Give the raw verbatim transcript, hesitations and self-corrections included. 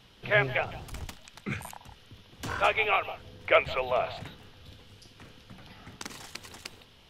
Cam gun. Tagging armor. Gun Celeste.